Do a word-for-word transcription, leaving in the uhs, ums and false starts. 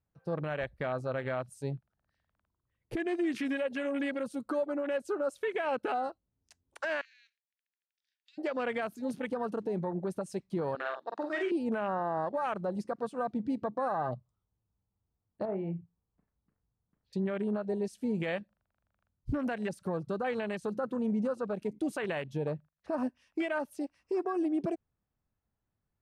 tornare a casa, ragazzi. Che ne dici di leggere un libro su come non essere una sfigata? Eh. Andiamo, ragazzi, non sprechiamo altro tempo con questa secchiona. Ma poverina, guarda, gli scappa solo la pipì, papà. Ehi, signorina delle sfighe? Non dargli ascolto, Dylan è soltanto un invidioso perché tu sai leggere. Ah, grazie, i bolli mi pre...